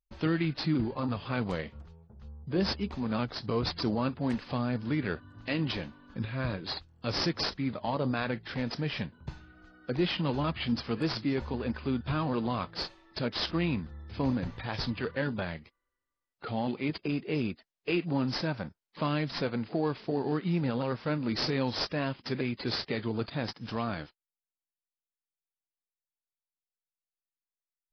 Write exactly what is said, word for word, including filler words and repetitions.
thirty-two on the highway. This Equinox boasts a one point five liter engine, and has a six-speed automatic transmission. Additional options for this vehicle include power locks, touchscreen, phone and passenger airbag. Call eight eight eight, eight one seven, five seven four four or email our friendly sales staff today to schedule a test drive.